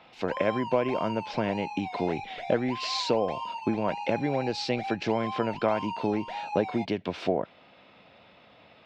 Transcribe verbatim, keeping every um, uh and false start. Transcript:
for everybody on the planet equally. Every soul. We want everyone to sing for joy in front of God equally like we did before.